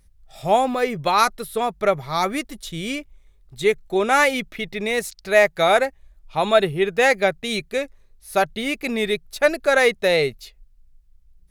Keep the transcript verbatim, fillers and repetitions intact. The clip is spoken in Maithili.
हम एहि बातसँ प्रभावित छी जे कोना ई फिटनेस ट्रैकर हमर हृदय गतिक सटीक निरीक्षण करैत अछि।